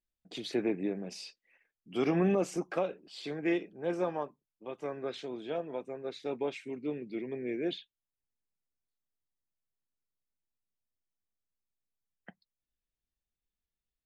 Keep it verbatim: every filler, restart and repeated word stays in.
Kimse de diyemez. Durumun nasıl? Ka- Şimdi ne zaman vatandaş olacaksın? Vatandaşlığa başvurduğun mu? Durumun nedir?